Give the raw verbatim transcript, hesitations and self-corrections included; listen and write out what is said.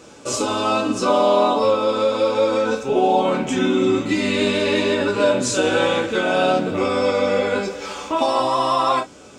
Sons of earth, born to give them second birth. Hark,